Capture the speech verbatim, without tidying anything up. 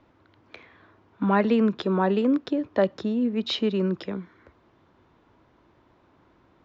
малинки малинки такие вечеринки